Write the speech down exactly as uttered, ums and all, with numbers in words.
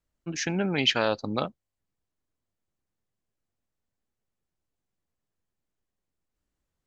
Düşündün mü hiç hayatında?